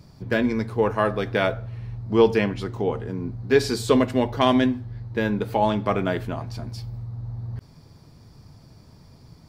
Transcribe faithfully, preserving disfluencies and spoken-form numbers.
Bending the cord hard like that will damage the cord, and this is so much more common than the falling butter knife nonsense.